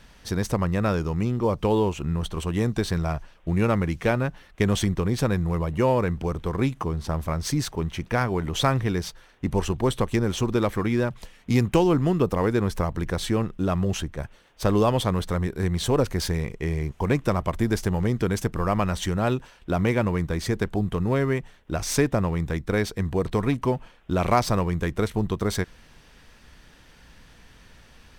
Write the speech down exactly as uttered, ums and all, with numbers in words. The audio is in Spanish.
En esta mañana de domingo a todos nuestros oyentes en la Unión Americana que nos sintonizan en Nueva York, en Puerto Rico, en San Francisco, en Chicago, en Los Ángeles y por supuesto aquí en el sur de la Florida y en todo el mundo a través de nuestra aplicación La Música. Saludamos a nuestras emisoras que se eh, conectan a partir de este momento en este programa nacional, la Mega noventa y siete punto nueve, la Z noventa y tres en Puerto Rico, la Raza noventa y tres punto tres